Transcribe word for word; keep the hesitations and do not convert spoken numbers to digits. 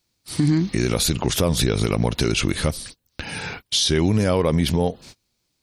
uh-huh. y de las circunstancias de la muerte de su hija, se une ahora mismo